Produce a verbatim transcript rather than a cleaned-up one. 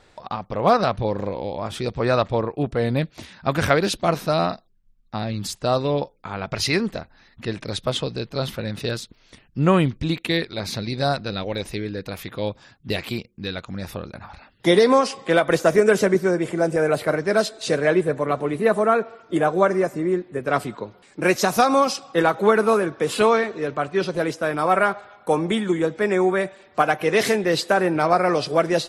aprobada por o ha sido apoyada por U P N, aunque Javier Esparza ha instado a la presidenta que el traspaso de transferencias no implique la salida de la Guardia Civil de Tráfico de aquí, de la Comunidad Foral de Navarra. Queremos que la prestación del servicio de vigilancia de las carreteras se realice por la Policía Foral y la Guardia Civil de Tráfico. Rechazamos el acuerdo del P S O E y del Partido Socialista de Navarra con Bildu y el P N V para que dejen de estar en Navarra los guardias